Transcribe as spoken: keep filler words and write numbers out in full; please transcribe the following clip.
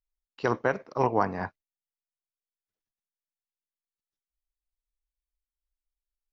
Qui el perd, el guanya.